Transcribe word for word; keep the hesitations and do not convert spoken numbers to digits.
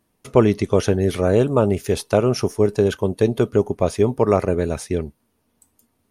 Algunos políticos en Israel manifestaron su fuerte descontento y preocupación por la revelación.